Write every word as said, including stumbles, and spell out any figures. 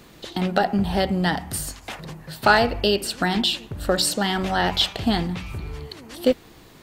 and button head nuts, five eighths wrench for slam latch pin,